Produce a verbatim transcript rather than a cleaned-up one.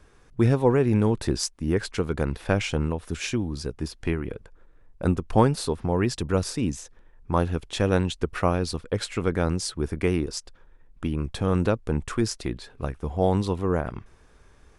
We have already noticed the extravagant fashion of the shoes at this period, and the points of Maurice de Bracy's might have challenged the prize of extravagance with the gayest, being turned up and twisted like the horns of a ram.